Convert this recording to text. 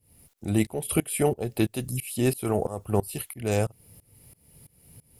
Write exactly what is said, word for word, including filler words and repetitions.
Les constructions étaient édifiées selon un plan circulaire.